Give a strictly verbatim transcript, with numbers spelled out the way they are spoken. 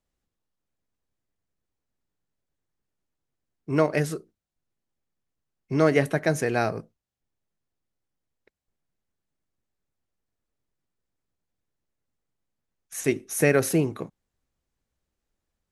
No, eso, no, ya está cancelado. Sí, cero cinco.